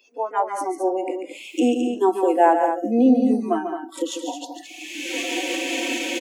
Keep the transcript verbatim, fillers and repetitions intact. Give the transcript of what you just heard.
na audição pública e não foi dada nenhuma resposta.